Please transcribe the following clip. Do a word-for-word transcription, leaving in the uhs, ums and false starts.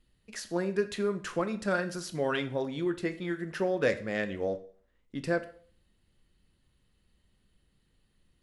Explained it to him twenty times this morning while you were taking your control deck manual. You tapped